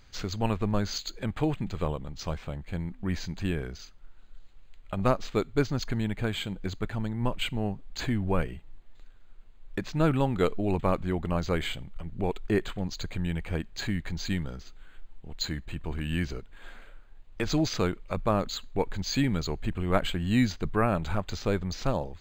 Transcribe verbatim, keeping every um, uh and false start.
is one of the most important developments, I think, in recent years, and that's that business communication is becoming much more two-way. It's no longer all about the organisation and what it wants to communicate to consumers or to people who use it. It's also about what consumers or people who actually use the brand have to say themselves.